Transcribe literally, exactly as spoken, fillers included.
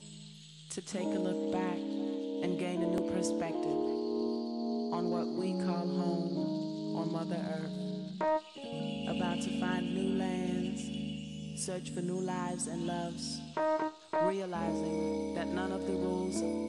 to take a look back and gain a new perspective on what we call home on Mother Earth. About to find new lands, search for new lives and loves, realizing that none of the rules